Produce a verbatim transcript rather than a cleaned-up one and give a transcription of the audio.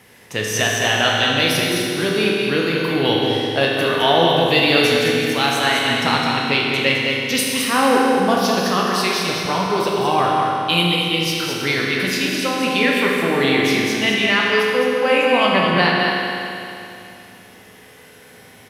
To set that up, and Mason's really, really cool uh, through all of the videos and tributes last night and talking to Peyton today, just how much of a conversation the Broncos are in his career, because he was only here for four years. He was in Indianapolis for way longer than that.